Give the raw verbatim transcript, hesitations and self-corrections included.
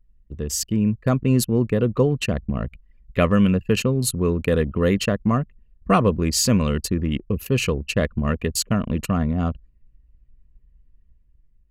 With this scheme, companies will get a gold check mark. Government officials will get a gray check mark, probably similar to the official check mark it's currently trying out.